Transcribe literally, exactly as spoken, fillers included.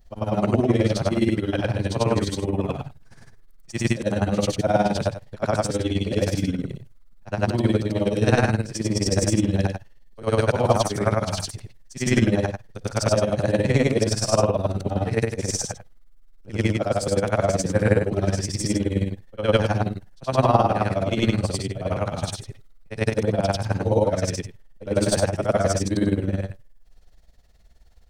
vaan mun huviensa viipyy hänen solmisluullaan. Sitten hän nosti päänsä ja katsoi Linkkiä silmiin. Hän tuijotti oli tähän sinisiä silmiä, joita kovasti rakasti. Silmiä, jotka saivat hänen henkensä salvaantumaan hetkessä. Linkki katsoi takaisin verrenpunaisiin silmiin, joita hän samaan aikaan inhosi ja rakasti. Hetken päästä hän huokaisi ja lysähti takaisin tyyneen.